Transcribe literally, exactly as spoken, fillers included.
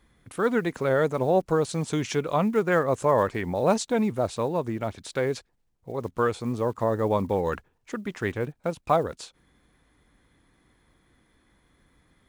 It further declared that all persons who should under their authority molest any vessel of the United States, or the persons or cargo on board, should be treated as pirates.